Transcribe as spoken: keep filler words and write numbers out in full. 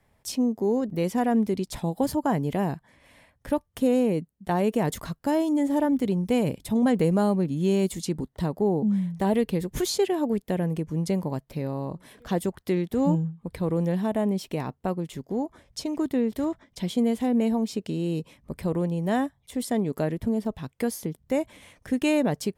친구, 내 사람들이 적어서가 아니라 그렇게 나에게 아주 가까이 있는 사람들인데 정말 내 마음을 이해해 주지 못하고 음. 나를 계속 푸시를 하고 있다는 게 문제인 것 같아요. 가족들도 음. 뭐 결혼을 하라는 식의 압박을 주고 친구들도 자신의 삶의 형식이 뭐 결혼이나 출산 육아를 통해서 바뀌었을 때 그게 마치